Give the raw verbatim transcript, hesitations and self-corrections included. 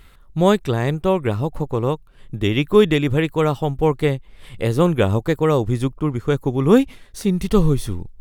মই ক্লায়েণ্টৰ গ্ৰাহকসকলক দেৰিকৈ ডেলিভাৰী কৰা সম্পৰ্কে এজন গ্ৰাহকে কৰা অভিযোগটোৰ বিষয়ে ক'বলৈ চিন্তিত হৈছোঁ।